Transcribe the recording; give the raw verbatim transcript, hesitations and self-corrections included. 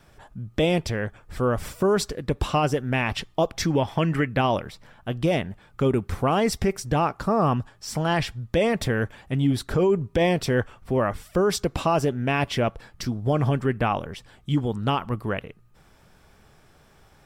banter for a first deposit match up to one hundred dollars. Again, go to prizepicks.com slash banter and use code banter for a first deposit match up to one hundred dollars. You will not regret it.